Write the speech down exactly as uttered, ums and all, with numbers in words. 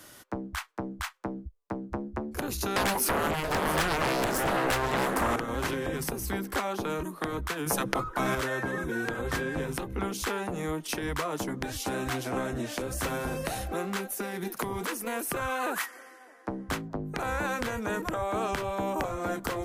Кращається порожі, всесвіт каже рухатися попереду віражі. Заплющені очі бачу більше, ніж раніше все. Мене цей від куди знесе. Мене не брало.